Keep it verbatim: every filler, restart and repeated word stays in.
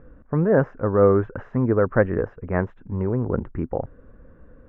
From this arose a singular prejudice against New England people.